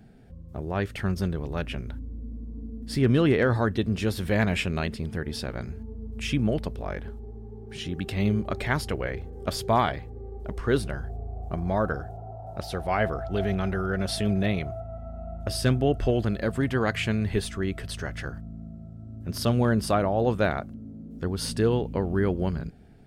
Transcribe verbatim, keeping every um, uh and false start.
A life turns into a legend. See, Amelia Earhart didn't just vanish in nineteen thirty-seven. She multiplied. She became a castaway, a spy, a prisoner, a martyr, a survivor living under an assumed name. A symbol pulled in every direction history could stretch her. And somewhere inside all of that, there was still a real woman.